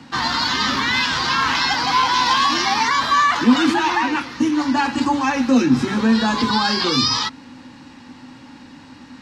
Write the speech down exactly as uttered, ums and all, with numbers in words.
Yung isa, anak din ng dati kong idol. Sino ba yung dati kong idol?